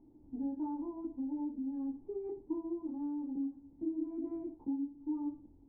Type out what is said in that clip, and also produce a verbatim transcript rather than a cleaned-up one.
Je vais très bien, c'est pour rien, filer des coups de poing.